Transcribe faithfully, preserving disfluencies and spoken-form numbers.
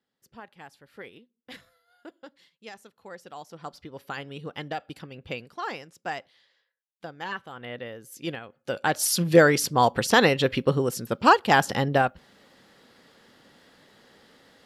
this podcast for free. Yes, of course, it also helps people find me who end up becoming paying clients, but the math on it is, you know, the, a very small percentage of people who listen to the podcast end up